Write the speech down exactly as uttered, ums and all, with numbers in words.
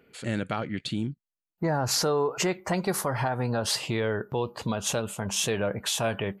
and about your team? Yeah, so Jake, thank you for having us here. Both myself and Sid are excited